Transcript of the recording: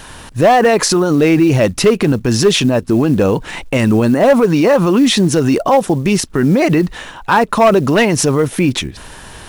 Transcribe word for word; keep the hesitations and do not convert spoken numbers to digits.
That excellent lady had taken a position at the window, and whenever the evolutions of the awful beast permitted, I caught a glance of her features.